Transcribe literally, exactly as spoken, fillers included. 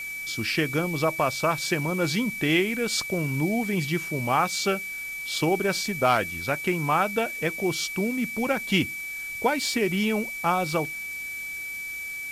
Chegamos a passar semanas inteiras com nuvens de fumaça sobre as cidades. A queimada é costume por aqui. Quais seriam as alternativas?